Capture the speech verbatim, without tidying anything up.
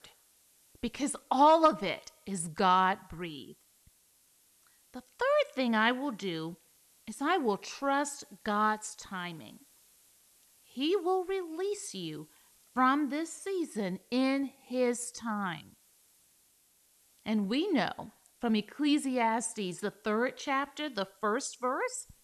because all of it is God-breathed. The third thing I will do is I will trust God's timing. He will release you from this season in His time. And we know from Ecclesiastes, the third chapter, the first verse,